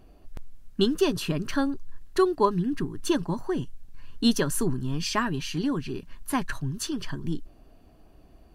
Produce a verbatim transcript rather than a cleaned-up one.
民建全称中国民主建国会，一九四五年十二月十六日在重庆成立。